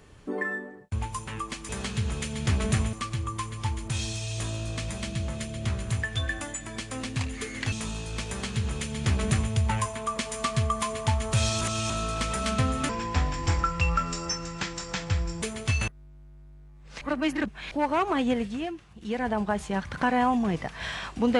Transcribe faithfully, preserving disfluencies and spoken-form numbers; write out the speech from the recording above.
Қоғам әйелге ер адамға сияқты қарай алмайды. Бұндай